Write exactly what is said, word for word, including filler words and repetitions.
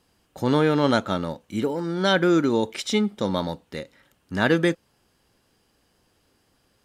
この世の中のいろんなルールをきちんと守って、なるべく